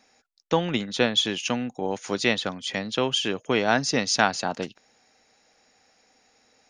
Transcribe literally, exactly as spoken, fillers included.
东岭镇是中国福建省泉州市惠安县下辖的一个镇。